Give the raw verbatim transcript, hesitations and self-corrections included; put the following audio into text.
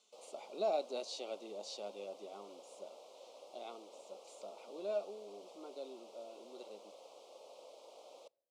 صح. لا هذا الشيء غادي الشيء غادي غادي يعاون بزاف يعاون بزاف الصراحة. ولا وكما قال المدرب